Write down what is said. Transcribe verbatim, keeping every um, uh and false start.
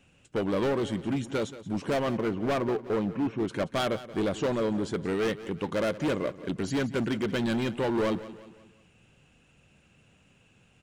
Pobladores y turistas buscaban resguardo o incluso escapar de la zona donde se prevé que tocará tierra. El presidente Enrique Peña Nieto habló al